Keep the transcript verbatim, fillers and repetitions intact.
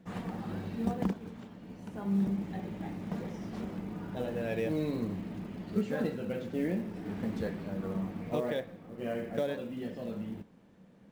You want to keep some at the back first. I like that idea. Mm. Which one is the vegetarian? You can check. I don't know. Okay. Right. Okay, I, I Got saw it. the V. I saw the V.